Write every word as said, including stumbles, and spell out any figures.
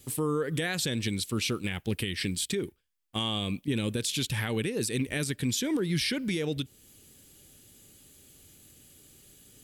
for gas engines for certain applications too. Um, you know, that's just how it is. And as a consumer, you should be able to